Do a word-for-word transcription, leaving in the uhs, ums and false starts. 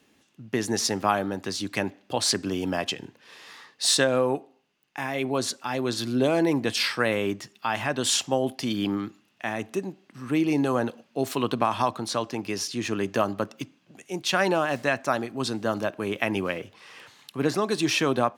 business environment as you can possibly imagine. So I was I was learning the trade. I had a small team. I didn't really know an awful lot about how consulting is usually done, but it, in China at that time, it wasn't done that way anyway. But as long as you showed up